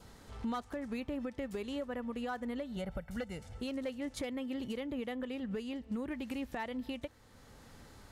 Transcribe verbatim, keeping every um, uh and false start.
மக்கள் வீட்டை விட்டு வெளியே வர முடியாத நிலை ஏற்பட்டுள்ளது. இந்நிலையில் சென்னையில் இரண்டு இடங்களில் வெயில் நூறு டிகிரி ஃபாரன்ஹீட்